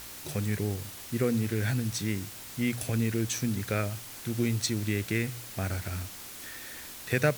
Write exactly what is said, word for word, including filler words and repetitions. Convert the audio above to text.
권위로 이런 일을 하는지 이 권위를 준 이가 누구인지 우리에게 말하라. 대답